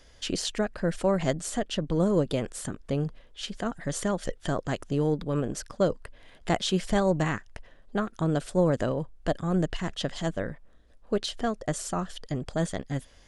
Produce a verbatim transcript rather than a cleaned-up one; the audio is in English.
She struck her forehead such a blow against something, she thought herself it felt like the old woman's cloak, that she fell back, not on the floor though, but on the patch of heather, which felt as soft and pleasant as